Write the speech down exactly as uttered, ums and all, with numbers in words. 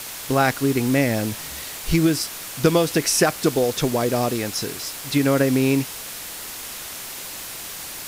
black leading man, he was the most acceptable to white audiences. Do you know what I mean?